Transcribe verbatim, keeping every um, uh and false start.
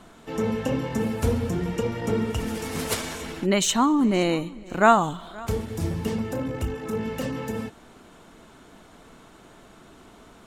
نشان راه.